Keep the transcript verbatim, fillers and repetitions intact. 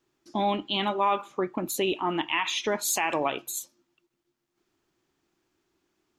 own analog frequency on the Astra satellites.